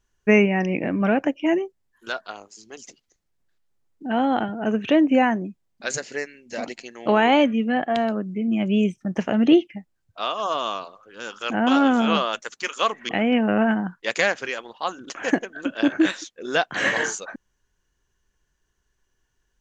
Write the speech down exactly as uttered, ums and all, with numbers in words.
ازاي يعني مراتك يعني؟ لا، زميلتي. اه از فريند يعني. از فريند عليك نور. وعادي بقى والدنيا بيز انت في امريكا. اه، غرب اه غ... تفكير غربي. ايوه بقى. يا كافر يا منحل. لا لا، انا بهزر.